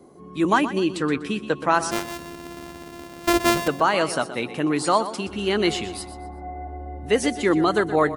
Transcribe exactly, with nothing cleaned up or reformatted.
You might need to repeat the process. The BIOS update can resolve T P M issues. Visit your motherboard